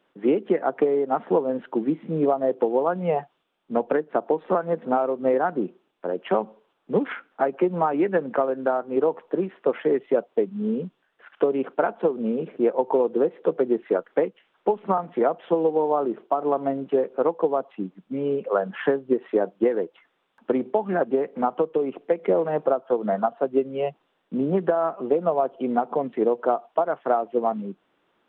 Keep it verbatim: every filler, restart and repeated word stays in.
Viete, aké je na Slovensku vysnívané povolanie? No predsa poslanec Národnej rady. Prečo? Nuž, aj keď má jeden kalendárny rok tristošesťdesiatpäť dní, z ktorých pracovných je okolo dvestopäťdesiatpäť, poslanci absolvovali v parlamente rokovacích dní len šesťdesiatdeväť. Pri pohľade na toto ich pekelné pracovné nasadenie mi nedá venovať im na konci roka parafrázovaný